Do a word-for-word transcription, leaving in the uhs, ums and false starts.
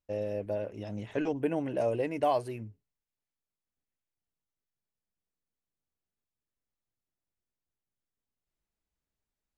آه ب- يعني حلو بينهم الاولاني ده عظيم.